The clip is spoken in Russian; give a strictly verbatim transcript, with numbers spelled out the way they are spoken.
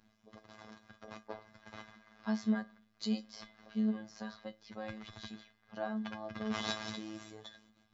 посмотреть фильм захватывающий про молодой триллер